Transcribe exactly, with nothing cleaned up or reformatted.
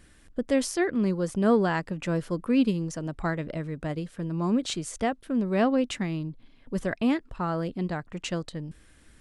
But there certainly was no lack of joyful greetings on the part of everybody from the moment she stepped from the railway train with her Aunt Polly and Doctor Chilton.